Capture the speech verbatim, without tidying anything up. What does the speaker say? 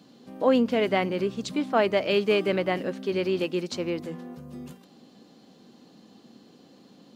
O inkar edenleri hiçbir fayda elde edemeden öfkeleriyle geri çevirdi.